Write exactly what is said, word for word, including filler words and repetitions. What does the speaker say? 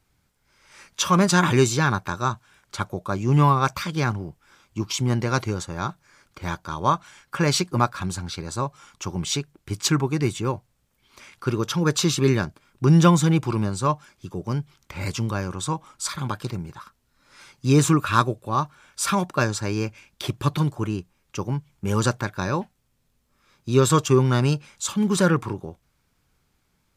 처음엔 잘 알려지지 않았다가 작곡가 윤영아가 타계한 후 육십 년대가 되어서야 대학가와 클래식 음악 감상실에서 조금씩 빛을 보게 되지요. 그리고 천구백칠십일 년 문정선이 부르면서 이 곡은 대중가요로서 사랑받게 됩니다. 예술 가곡과 상업가요 사이에 깊었던 골이 조금 메어졌달까요? 이어서 조영남이 선구자를 부르고